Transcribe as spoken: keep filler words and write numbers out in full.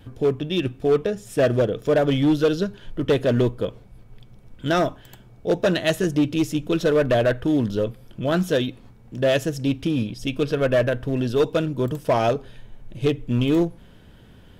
report to the report server for our users to take a look. Now open S S D T S Q L Server Data Tools. Once uh, the S S D T S Q L Server Data Tool is open, go to File, hit New,